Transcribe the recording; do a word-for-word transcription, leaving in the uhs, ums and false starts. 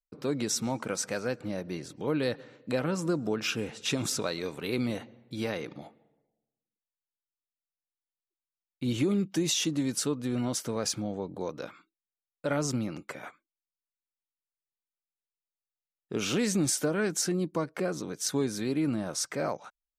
В итоге смог рассказать мне о бейсболе гораздо больше, чем в свое время я ему. Июнь тысяча девятьсот девяносто восьмого года. Разминка. Жизнь старается не показывать свой звериный оскал,